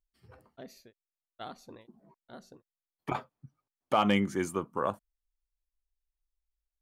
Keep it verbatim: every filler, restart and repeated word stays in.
I see. Fascinating. Fascinating. Bunnings is the broth.